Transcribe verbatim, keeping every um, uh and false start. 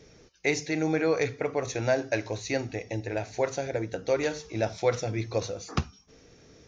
Este número es proporcional al cociente entre las fuerzas gravitatorias y las fuerzas viscosas.